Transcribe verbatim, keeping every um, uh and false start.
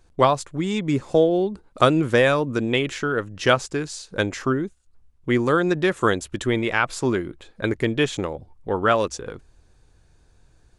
Whilst we behold unveiled the nature of justice and truth, we learn the difference between the absolute and the conditional or relative.